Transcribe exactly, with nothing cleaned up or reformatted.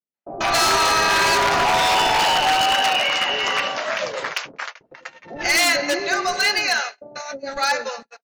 And the new millennium on the arrival of the